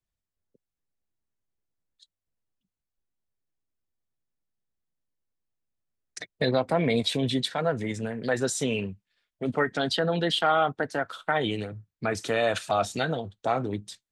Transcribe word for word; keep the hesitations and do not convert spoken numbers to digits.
Exatamente, um dia de cada vez, né? Mas assim, o importante é não deixar a peteca cair, né? Mas que é fácil, né? Não, tá doido.